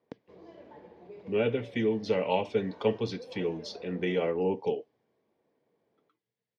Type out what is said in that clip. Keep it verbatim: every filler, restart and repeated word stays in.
Weather fields are often composite fields and they are local.